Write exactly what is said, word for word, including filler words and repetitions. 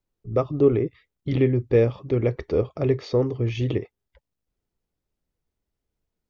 Bardolais, il est le père de l'acteur Alexandre Gillet.